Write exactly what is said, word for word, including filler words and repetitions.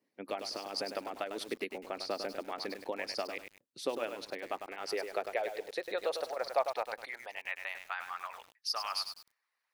kanssa asentamaan tai Uspitikun kanssa asentamaan sinne konesaliin sovellusta, jota ne asiakkaat käytti. Mutta sitten jo tuosta vuodesta kaksituhattakymmenen eteenpäin mä oon ollut SaaS